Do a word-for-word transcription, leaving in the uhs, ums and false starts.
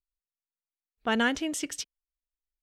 By nineteen sixty,